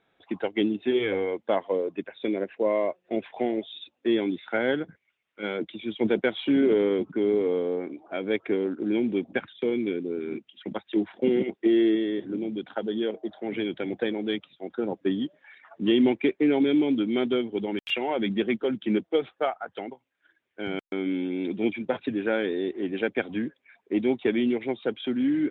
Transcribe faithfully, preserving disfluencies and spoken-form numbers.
qui est organisé euh, par euh, des personnes à la fois en France et en Israël, euh, qui se sont aperçus euh, que euh, avec euh, le nombre de personnes euh, qui sont parties au front et le nombre de travailleurs étrangers, notamment thaïlandais, qui sont entrés dans le pays, eh bien, il manquait énormément de main-d'œuvre dans les champs, avec des récoltes qui ne peuvent pas attendre, euh, dont une partie déjà est, est déjà perdue. Et donc, il y avait une urgence absolue